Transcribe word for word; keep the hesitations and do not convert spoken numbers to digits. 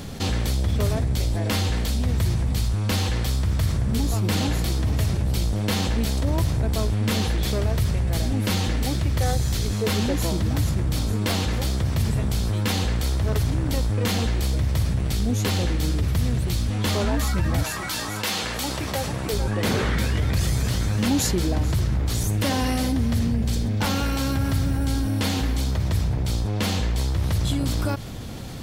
Solar Pekara. Music. We talk about music. Solar Pekara. Música izateko. Jardines premóticos. Música de music. Solar Pekara. Música izateko. Musila. Stand up. You've got